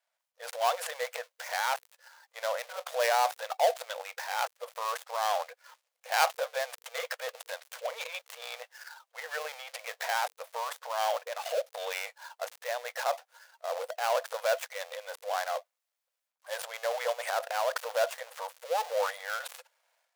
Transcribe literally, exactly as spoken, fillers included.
as long as they make it past, you know, into the playoffs and ultimately past the first round. Caps have been snake bitten since twenty eighteen. We really need to get past the first round and hopefully a Stanley Cup uh, with Alex Ovechkin in this lineup. As we know, we only have Alex Ovechkin for four more years.